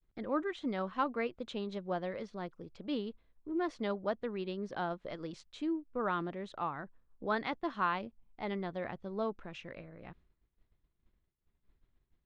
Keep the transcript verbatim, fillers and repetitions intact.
In order to know how great the change of weather is likely to be, we must know what the readings of at least two barometers are, one at the high and another at the low pressure area.